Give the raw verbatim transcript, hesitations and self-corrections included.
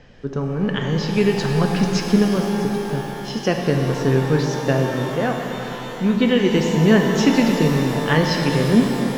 우동은 안식일을 정확히 지키는 것부터 시작되는 것을 볼 수가 있는데요. 육 일을 일했으면 칠 일이 됩니다. 안식일에는